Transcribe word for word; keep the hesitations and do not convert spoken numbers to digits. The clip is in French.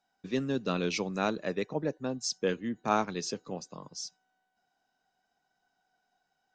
Vin dans le journal avait complètement disparu par les circonstances.